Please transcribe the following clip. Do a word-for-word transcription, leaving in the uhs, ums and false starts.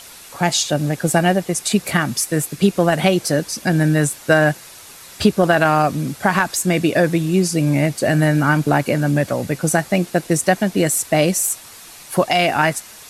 question, because I know that there's two camps. There's the people that hate it, and then there's the people that are perhaps maybe overusing it, and then I'm like in the middle, because I think that there's definitely a space for A I